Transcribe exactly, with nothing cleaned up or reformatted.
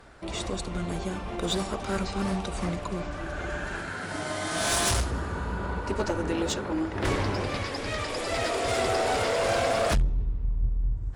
Και στο στην Παναγιά πως δεν θα πάρω πάνω με το φωνικό. Τίποτα δεν τελείωσε ακόμα.